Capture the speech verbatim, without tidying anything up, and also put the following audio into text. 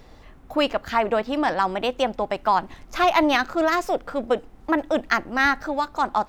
คุยกับใครโดยที่เหมือนเราไม่ได้เตรียมตัวไปก่อนใช่อันนี้คือล่าสุดคือมันอึดอัดมากคือว่าก่อนออก